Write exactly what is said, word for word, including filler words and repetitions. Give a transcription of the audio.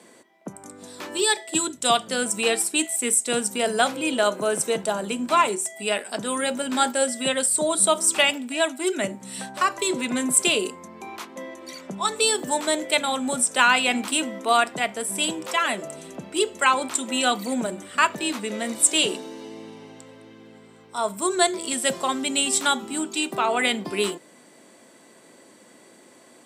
We are cute daughters, we are sweet sisters, we are lovely lovers, we are darling wives, we are adorable mothers, we are a source of strength, we are women. Happy Women's Day. Only a woman can almost die and give birth at the same time. Be proud to be a woman. Happy Women's Day. A woman is a combination of beauty, power and brain.